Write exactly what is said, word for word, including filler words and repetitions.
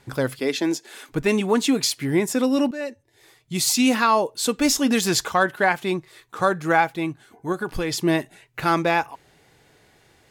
clarifications. But then you once you experience it a little bit, you see how, so basically there's this card crafting, card drafting, worker placement, combat.